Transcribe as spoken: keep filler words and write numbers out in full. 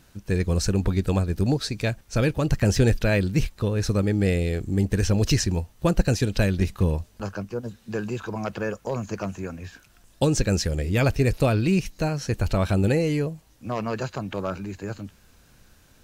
de conocer un poquito más de tu música, saber cuántas canciones trae el disco, eso también me, me interesa muchísimo. ¿Cuántas canciones trae el disco? Las canciones del disco van a traer once canciones. once canciones, ¿ya las tienes todas listas? ¿Estás trabajando en ello? No, no, ya están todas listas, ya están